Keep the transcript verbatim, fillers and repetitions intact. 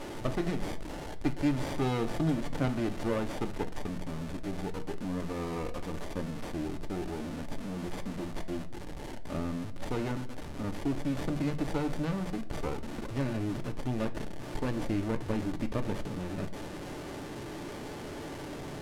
I think it, it gives uh, something which can be a dry subject sometimes, it gives it a bit more of a, of a fancy or thought and make it more listenable to. Um, so yeah, uh, forty something episodes now, I think. So yeah, and it's been like twenty waiting to be published. I mean,